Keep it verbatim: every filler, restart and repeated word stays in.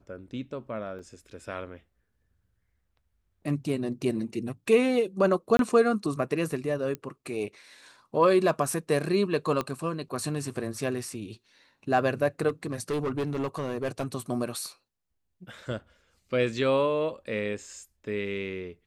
tantito para desestresarme. Entiendo, entiendo, entiendo. ¿Qué, bueno, cuáles fueron tus materias del día de hoy? Porque hoy la pasé terrible con lo que fueron ecuaciones diferenciales y la verdad creo que me estoy volviendo loco de ver tantos números. Pues yo, este,